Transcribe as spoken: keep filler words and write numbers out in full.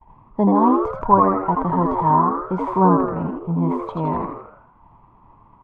The night porter at the hotel is slumbering in his chair.